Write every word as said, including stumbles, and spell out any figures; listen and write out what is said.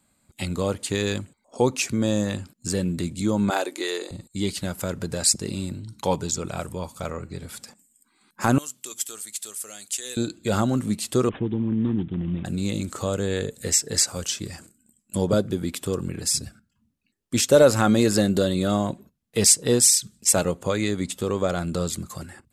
انگار که حکم زندگی و مرگ یک نفر به دست این قابض الارواح قرار گرفته. هنوز دکتر ویکتور فرانکل یا همون ویکتور خودمون نمیدونه معنی این کار اس اس ها چیه. نوبت به ویکتور میرسه. بیشتر از همه زندانیا اس اس سر و پای ویکتور رو ورانداز میکنه.